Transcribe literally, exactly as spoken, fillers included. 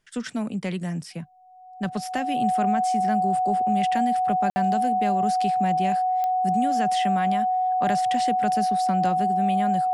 sztuczną inteligencję. Na podstawie informacji z nagłówków umieszczanych w propagandowych białoruskich mediach w dniu zatrzymania oraz w czasie procesów sądowych wymienionych